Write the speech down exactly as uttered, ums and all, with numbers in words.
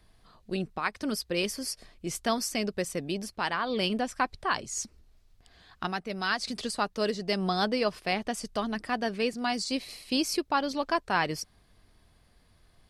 O impacto nos preços estão sendo percebidos para além das capitais. A matemática entre os fatores de demanda e oferta se torna cada vez mais difícil para os locatários.